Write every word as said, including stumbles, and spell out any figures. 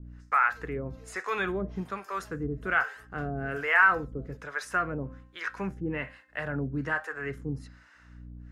patrio. Secondo il Washington Post addirittura uh, le auto che attraversavano il confine erano guidate da dei funzionari